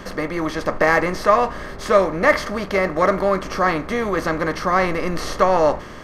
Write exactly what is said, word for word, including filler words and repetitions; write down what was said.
Maybe it was just a bad install. So next weekend, what I'm going to try and do is I'm going to try and install